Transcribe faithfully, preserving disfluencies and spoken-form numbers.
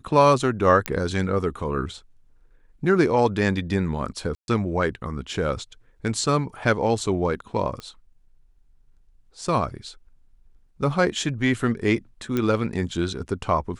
Claws are dark as in other colors. Nearly all Dandy Dinmonts have some white on the chest, and some have also white claws. Size. The height should be from eight to eleven inches at the top of